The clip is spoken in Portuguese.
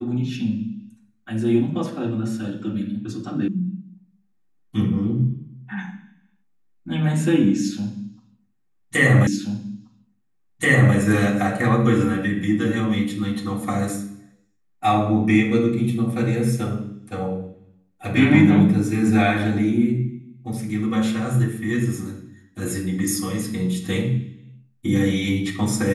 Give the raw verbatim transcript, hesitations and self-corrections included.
bonitinho. Mas aí eu não posso ficar levando a sério também, né? A pessoa tá bem. Uhum. É, mas é isso. É, mas, Isso. é, mas é aquela coisa, né? Bebida realmente a gente não faz algo bêbado que a gente não faria ação. Então, a bebida Uhum. muitas vezes age ali conseguindo baixar as defesas, né? As inibições que a gente tem. E aí a gente consegue